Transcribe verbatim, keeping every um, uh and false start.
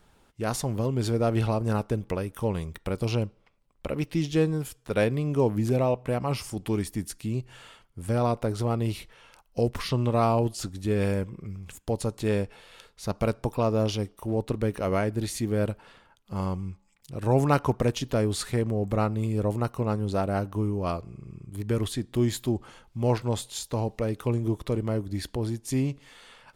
Ja som veľmi zvedavý hlavne na ten play calling, pretože prvý týždeň v tréningoch vyzeral priam až futuristicky, veľa tzv. Option routes, kde v podstate sa predpokladá, že quarterback a wide receiver um, rovnako prečítajú schému obrany, rovnako na ňu zareagujú a vyberú si tú istú možnosť z toho play callingu, ktorý majú k dispozícii.